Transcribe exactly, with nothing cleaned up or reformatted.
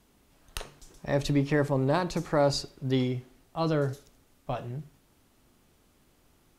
I have to be careful not to press the other button.